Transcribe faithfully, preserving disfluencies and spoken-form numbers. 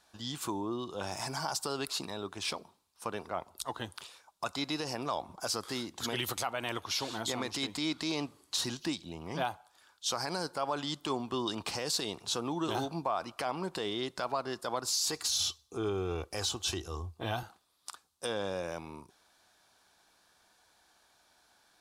lige fået. Uh, han har stadigvæk sin allokation for den gang. Okay. Og det er det, det handler om. Altså, det, du skal man, lige forklare, hvad en allokation er. Jamen, det, det, det er en tildeling, ikke? Ja. Så han havde, der var lige dumpet en kasse ind, så nu er det ja. åbenbart, i gamle dage, der var det, der var det seks øh, assorterede. Ja. Øhm,